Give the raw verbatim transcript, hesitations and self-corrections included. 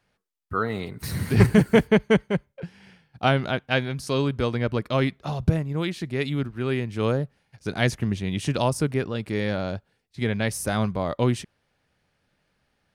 brain. I'm I, I'm slowly building up like, oh, you, oh Ben, you know what you should get? You would really enjoy? It's an ice cream machine. You should also get like a, uh, you should get a nice sound bar. Oh, you should.